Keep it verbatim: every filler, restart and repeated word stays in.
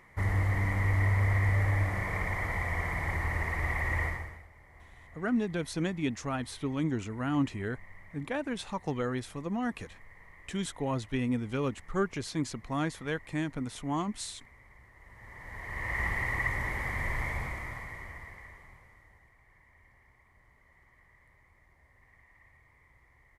A remnant of some Indian tribes still lingers around here and gathers huckleberries for the market. Two squaws being in the village purchasing supplies for their camp in the swamps.